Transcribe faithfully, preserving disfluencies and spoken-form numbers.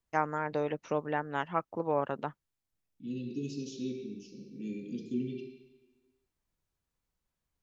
Yanlarda öyle problemler. Haklı bu arada. Aynen bir de mesela şey yapıyorlar işte. E, alkolümik